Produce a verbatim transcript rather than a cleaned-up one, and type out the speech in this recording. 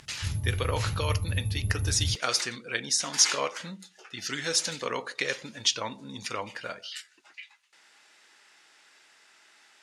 Der Barockgarten entwickelte sich aus dem Renaissancegarten, die frühesten Barockgärten entstanden in Frankreich.